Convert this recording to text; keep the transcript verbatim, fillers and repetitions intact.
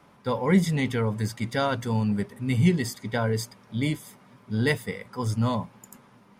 The originator of this guitar tone with Nihilist guitarist Leif "Leffe" Kozner.